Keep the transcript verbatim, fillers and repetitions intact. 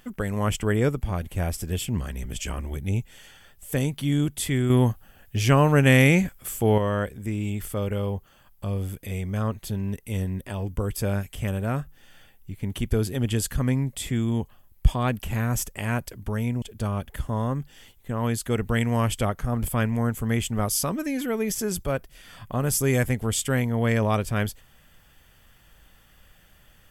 Brainwashed Radio, the podcast edition. My name is John Whitney. Thank you to Jean-Rene for the photo of a mountain in Alberta, Canada. You can keep those images coming to podcast at brainwashed dot com. You can always go to brainwashed dot com to find more information about some of these releases, but honestly, I think we're straying away a lot of times.